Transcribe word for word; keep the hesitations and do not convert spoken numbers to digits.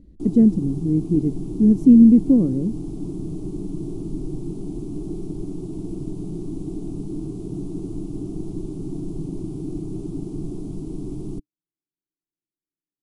A gentleman, he repeated. You have seen him before, eh?